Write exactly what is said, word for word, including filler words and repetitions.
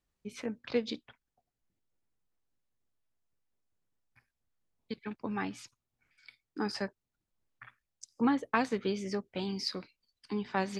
Isso eu acredito. Pediram por mais. Nossa, mas às vezes eu penso em fazer